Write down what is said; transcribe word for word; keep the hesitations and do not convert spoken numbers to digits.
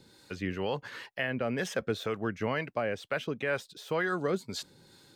as usual. And on this episode, we're joined by a special guest, Sawyer Rosenstein.